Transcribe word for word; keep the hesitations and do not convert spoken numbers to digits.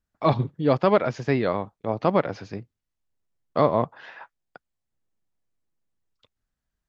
اه يعتبر اساسيه، اه يعتبر اساسيه. اه اه.